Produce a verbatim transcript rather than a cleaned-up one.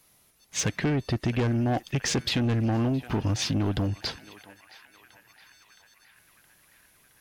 Sa queue était également exceptionnellement longue pour un cynodonte.